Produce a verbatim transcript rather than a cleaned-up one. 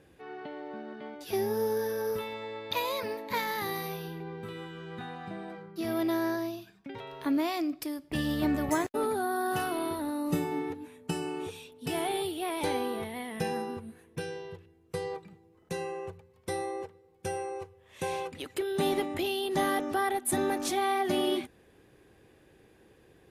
You and I, you and I are meant to be. I'm the one. Oh, yeah, yeah, yeah. You give me the peanut butter to my jelly.